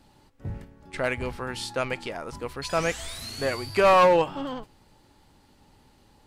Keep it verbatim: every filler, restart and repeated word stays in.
Try to go for her stomach. Yeah, let's go for her stomach. There we go.